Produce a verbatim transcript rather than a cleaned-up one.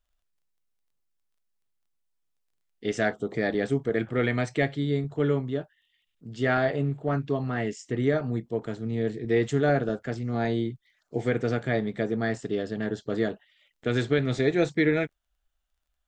Exacto, quedaría súper. El problema es que aquí en Colombia, ya en cuanto a maestría, muy pocas universidades, de hecho, la verdad, casi no hay ofertas académicas de maestrías en aeroespacial. Entonces, pues no sé, yo aspiro en,